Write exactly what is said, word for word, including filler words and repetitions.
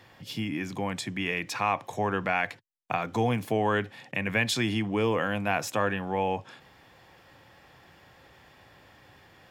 he is going to be a top quarterback uh, going forward, and eventually he will earn that starting role.